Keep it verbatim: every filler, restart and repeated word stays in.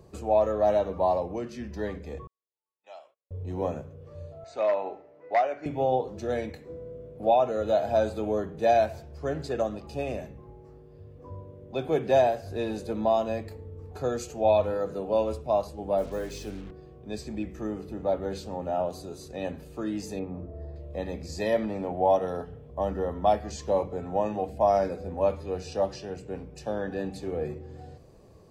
This water right out of the bottle, would you drink it? No. You wouldn't. So why do people drink water that has the word death printed on the can? Liquid death is demonic, cursed water of the lowest possible vibration, and this can be proved through vibrational analysis and freezing and examining the water under a microscope, and one will find that the molecular structure has been turned into a